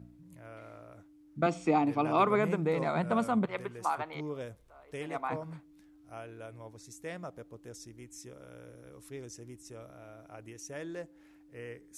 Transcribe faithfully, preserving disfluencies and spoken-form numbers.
بس يعني فالحوار بجد مضايقني قوي. انت مثلا بتحب تسمع اغاني ايه Telecom al nuovo sistema per poter servizio, eh, offrire il servizio a A D S L e